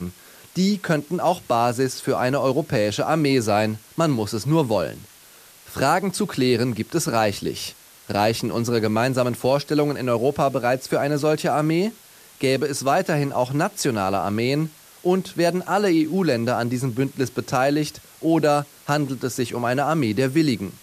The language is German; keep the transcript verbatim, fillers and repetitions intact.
Die könnten auch Basis für eine europäische Armee sein, man muss es nur wollen. Fragen zu klären gibt es reichlich. Reichen unsere gemeinsamen Vorstellungen in Europa bereits für eine solche Armee? Gäbe es weiterhin auch nationale Armeen? Und werden alle E U-Länder an diesem Bündnis beteiligt oder handelt es sich um eine Armee der Willigen?